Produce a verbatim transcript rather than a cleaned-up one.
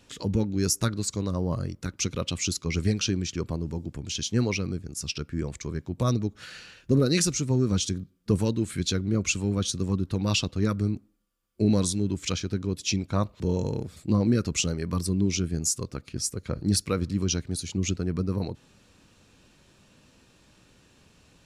o Bogu jest tak doskonała i tak przekracza wszystko, że większej myśli o Panu Bogu pomyśleć nie możemy, więc zaszczepił ją w człowieku Pan Bóg. Dobra, nie chcę przywoływać tych dowodów, wiecie, jakbym miał przywoływać te dowody Tomasza, to ja bym umarł z nudów w czasie tego odcinka, bo no mnie to przynajmniej bardzo nuży, więc to tak jest taka niesprawiedliwość, że jak mnie coś nuży, to nie będę wam od...